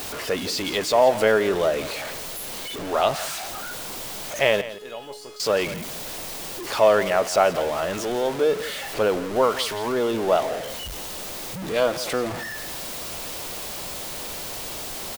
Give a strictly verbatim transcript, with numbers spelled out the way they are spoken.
that you see, it's all very like rough, and it almost looks like coloring outside the lines a little bit, but it works really well. Yeah, it's true.